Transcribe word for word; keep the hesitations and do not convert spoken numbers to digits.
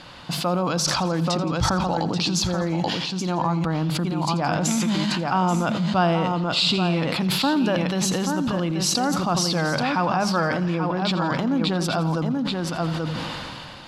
The photo is colored photo to be purple, which is very, which is you know, very, on brand for you know, B T S. Mm-hmm. Um, but um, she but confirmed she that this confirmed is the Pleiades star cluster. However, in the original However, images, in the original of the images of the